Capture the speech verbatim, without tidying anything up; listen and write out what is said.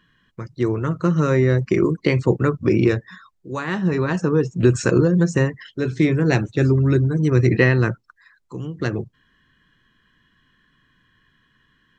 Mặc dù nó có hơi ờ, kiểu trang phục nó bị ờ, quá hơi quá so với lịch sử á, nó sẽ lên phim nó làm cho lung linh đó, nhưng mà thiệt ra là cũng là một